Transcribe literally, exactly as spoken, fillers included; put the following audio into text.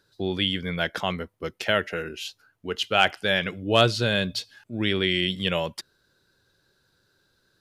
believed in that comic book characters, which back then wasn't really, you know,